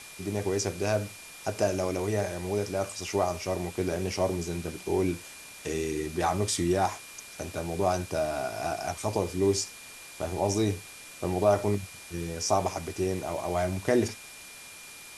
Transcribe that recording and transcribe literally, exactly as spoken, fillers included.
الدنيا كويسه في دهب. حتى لو لو هي موجوده تلاقيها رخيصه شويه عن شرم وكده، لان شرم زي انت بتقول إيه، بيعاملوك سياح. فانت الموضوع انت الخطوه الفلوس، فاهم قصدي؟ فالموضوع يكون إيه، صعب حبتين او او مكلف.